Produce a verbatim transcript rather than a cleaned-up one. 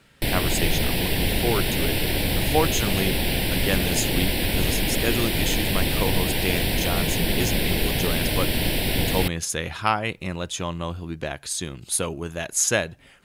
conversation. I'm looking forward to it. Unfortunately, again this week, because of some scheduling issues, my co-host Dan Johnson isn't able to join us, but he told me to say hi and let you all know he'll be back soon. So with that said,